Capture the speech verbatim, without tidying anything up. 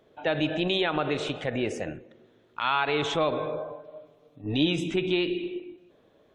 ইত্যাদি তিনিই আমাদের শিক্ষা দিয়েছেন। আর এসব নিজ থেকে